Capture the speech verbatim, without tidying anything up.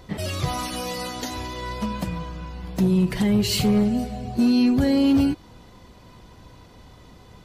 一开始以为你